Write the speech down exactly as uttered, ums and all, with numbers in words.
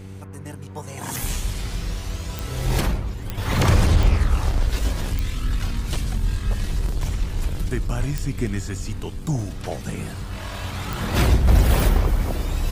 a tener mi poder. ¿Te parece que necesito tu poder?